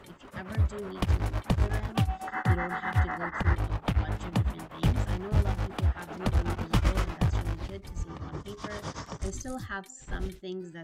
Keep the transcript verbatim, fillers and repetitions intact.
if you ever do need to look for them, you don't have to go through a bunch of different things. I know a lot of people have them on paper, and that's really good to see them on paper. I still have some things that